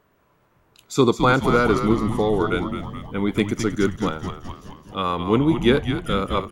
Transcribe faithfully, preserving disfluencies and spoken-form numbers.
So the plan for that is moving forward, and, and we think it's a good plan. Um, when we get uh, a